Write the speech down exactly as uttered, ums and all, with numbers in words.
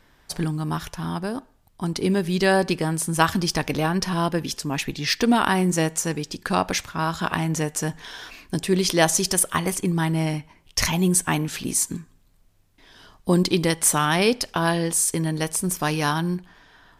Ausbildung gemacht habe und immer wieder die ganzen Sachen, die ich da gelernt habe, wie ich zum Beispiel die Stimme einsetze, wie ich die Körpersprache einsetze, natürlich lasse ich das alles in meine Trainings einfließen. Und in der Zeit, als in den letzten zwei Jahren